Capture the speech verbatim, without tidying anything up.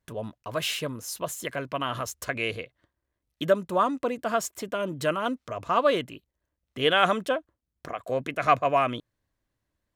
त्वम् अवश्यं स्वस्य कल्पनाः स्थगेः। इदं त्वां परितः स्थितान् जनान् प्रभावयति, तेनाहं च प्रकोपितः भवामि।